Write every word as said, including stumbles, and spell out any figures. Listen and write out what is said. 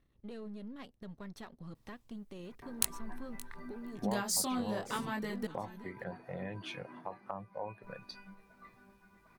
đều nhấn mạnh tầm quan trọng của hợp tác kinh tế thương mại song phương cũng như đã son le amade de